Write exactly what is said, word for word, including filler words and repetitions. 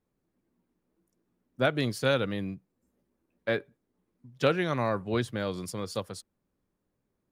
That being said, I mean, at, judging on our voicemails and some of the stuff,